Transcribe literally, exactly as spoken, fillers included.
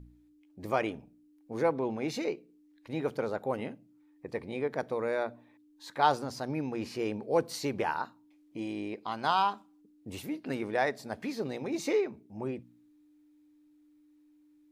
Дворим. Уже был Моисей. Книга Второзакония – это книга, которая сказана самим Моисеем от себя, и она действительно является написанной Моисеем. Мы